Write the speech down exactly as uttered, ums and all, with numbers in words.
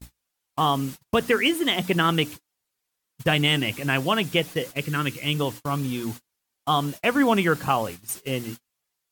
Um, but there is an economic dynamic, and I want to get the economic angle from you. Um, every one of your colleagues, and